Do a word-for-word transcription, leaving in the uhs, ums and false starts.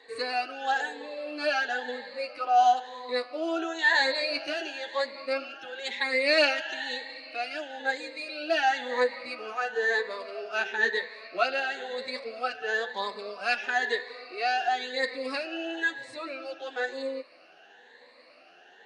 وأنى له الذكرى يقول يا ليتني قدمت لحياتي فيومئذ لا يعذب عذابه أحد ولا يوثق وثاقه أحد. يا أيتها النفس المطمئنة